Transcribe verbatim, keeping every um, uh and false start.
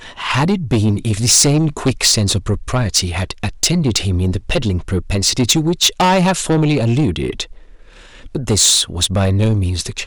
Had it been if the same quick sense of propriety had attended him in the peddling propensity to which I have formerly alluded. But this was by no means the case.